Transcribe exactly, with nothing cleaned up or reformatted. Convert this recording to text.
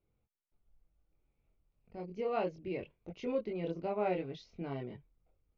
как дела сбер почему ты не разговариваешь с нами